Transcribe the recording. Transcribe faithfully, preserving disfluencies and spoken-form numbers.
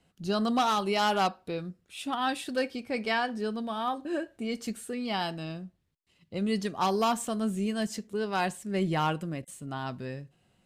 Canımı al ya Rabbim. Şu an şu dakika gel canımı al diye çıksın yani. Emreciğim Allah sana zihin açıklığı versin ve yardım etsin abi.